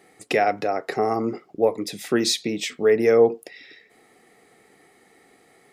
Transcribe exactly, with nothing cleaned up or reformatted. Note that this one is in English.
Gab dot com. Welcome to Free Speech Radio.